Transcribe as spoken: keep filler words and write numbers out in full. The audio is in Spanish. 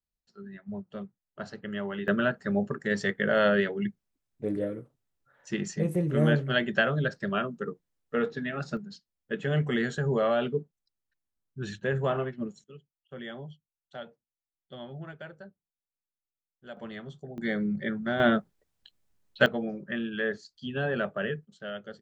Eso tenía un montón. Pasa que mi abuelita me las quemó porque decía que era diabólico. del diablo. Sí, Es sí. del Pues me, me diablo. la quitaron y las quemaron, pero, pero tenía bastantes. De hecho, en el colegio se jugaba algo. No sé si ustedes jugaban lo mismo. Nosotros solíamos, o sea, tomamos una carta, la poníamos como que en, en una, o sea, como en la esquina de la pared, o sea, casi